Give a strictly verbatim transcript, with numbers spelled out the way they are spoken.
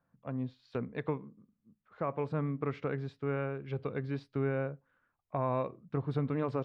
ani jsem, jako chápal jsem, proč to existuje, že to existuje a trochu jsem to měl za